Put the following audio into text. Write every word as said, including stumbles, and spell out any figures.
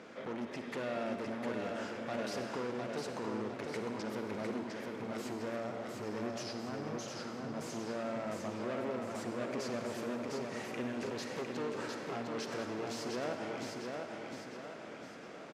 política de memoria para ser coherentes con lo que queremos hacer de Madrid, una ciudad de derechos humanos, una ciudad vanguardia, una ciudad que sea referente en el respeto a nuestra diversidad.